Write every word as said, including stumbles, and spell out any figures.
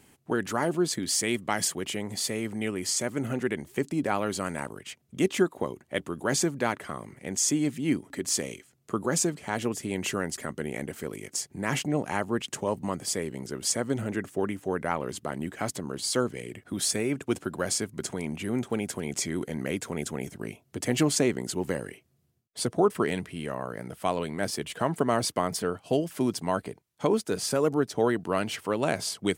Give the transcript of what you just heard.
where drivers who save by switching save nearly seven hundred fifty dollars on average. Get your quote at Progressive dot com and see if you could save. Progressive Casualty Insurance Company and Affiliates. National average twelve-month savings of seven hundred forty-four dollars by new customers surveyed who saved with Progressive between June twenty twenty-two and May twenty twenty-three. Potential savings will vary. Support for N P R and the following message come from our sponsor, Whole Foods Market. Host a celebratory brunch for less with